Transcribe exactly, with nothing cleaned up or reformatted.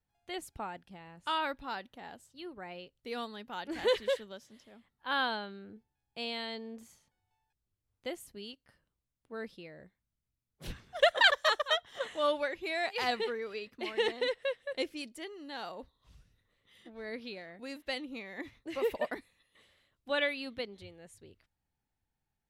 This podcast. Our podcast. You right. The only podcast you should listen to. Um, and this week, we're here. Well, we're here every week, Morgan. If you didn't know, we're here. We've been here before. What are you binging this week?